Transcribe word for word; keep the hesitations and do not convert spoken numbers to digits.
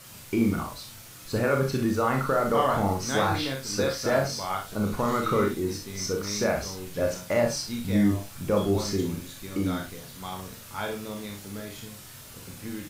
emails. So head over to designcrowd dot com right, slash success, and the promo code is success. That's S U C C E. I don't know the information. The computer